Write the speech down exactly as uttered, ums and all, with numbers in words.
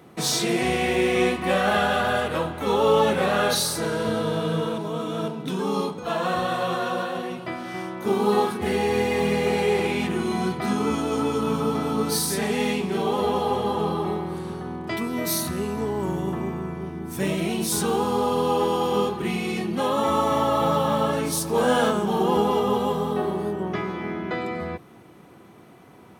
chegar ao coração do Pai, Cordeiro do Senhor, do Senhor, vem sobre nós com amor.